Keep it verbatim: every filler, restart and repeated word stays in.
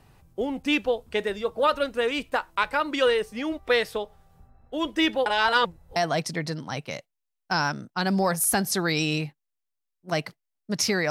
Un tipo que te dio cuatro entrevistas a cambio de ni un peso. Un tipo... I liked it or didn't like it. Um, on a more sensory, like, material.